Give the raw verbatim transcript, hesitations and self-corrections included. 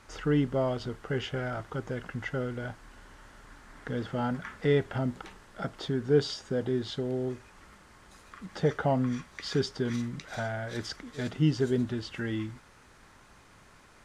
three bars of pressure. I've got that controller, goes via an air pump up to this that is all Tekon system. Uh, it's adhesive industry